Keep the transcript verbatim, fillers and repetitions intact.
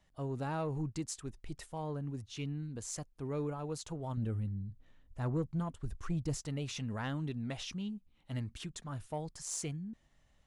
O thou who didst with pitfall and with gin beset the road I was to wander in, thou wilt not with predestination round enmesh me, and impute my fault to sin?